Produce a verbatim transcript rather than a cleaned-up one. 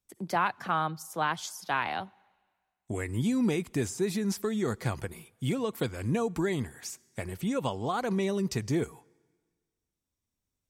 dot com slash style. When you make decisions for your company, you look for the no-brainers. And if you have a lot of mailing to do,